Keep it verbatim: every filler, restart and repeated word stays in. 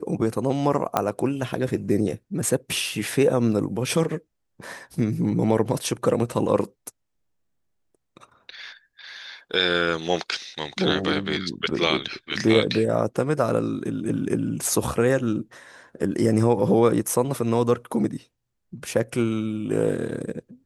وبيتنمر على كل حاجة في الدنيا، ما سابش فئة من البشر ما مرمطش بكرامتها الأرض. آه ممكن ممكن يبقى بي- بيطلع لي بيطلع لي وبيعتمد على ال- ال- ال- السخرية ال- ال- يعني هو هو يتصنف ان هو دارك كوميدي بشكل آه،